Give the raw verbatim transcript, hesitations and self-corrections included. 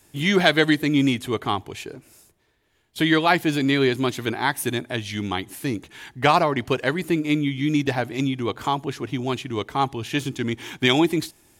you have everything you need to accomplish it. So your life isn't nearly as much of an accident as you might think. God already put everything in you you need to have in you to accomplish what he wants you to accomplish. Listen to me. The only thing